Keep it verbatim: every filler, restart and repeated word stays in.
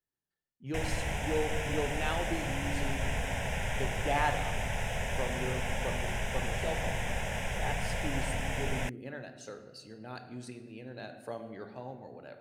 you'll, you'll, you'll now be using the data from your, from your, from your cell phone. That's who's giving you internet service. You're not using the internet from your home or whatever.